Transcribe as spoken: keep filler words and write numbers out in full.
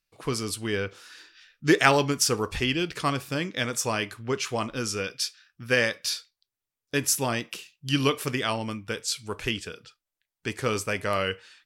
quizzes where the elements are repeated kind of thing, and it's like, which one is it? That it's like you look for the element that's repeated, because they go,